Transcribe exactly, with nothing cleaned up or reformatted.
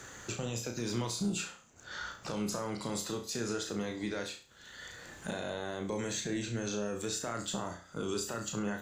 Musimy niestety wzmocnić tą całą konstrukcję, zresztą jak widać, e, bo myśleliśmy, że wystarcza, wystarczą jak